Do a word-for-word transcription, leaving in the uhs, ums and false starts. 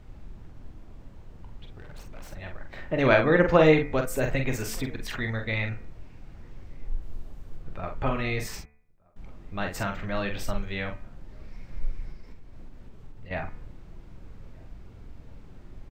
Anyway, we're gonna play what's I think is a stupid screamer game about ponies. Might sound familiar to some of you. Yeah.